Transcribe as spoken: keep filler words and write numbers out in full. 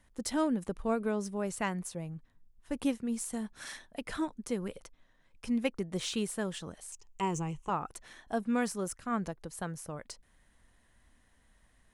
the tone of the poor girl's voice answering, "Forgive me, sir, I can't do it," convicted the she-socialist, as I thought, of merciless conduct of some sort.